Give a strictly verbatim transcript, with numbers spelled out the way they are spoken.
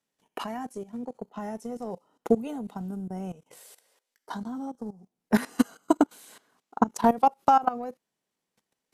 봐야지, 한국 거 봐야지 해서 보기는 봤는데 단 하나도 아, 잘 봤다라고 했,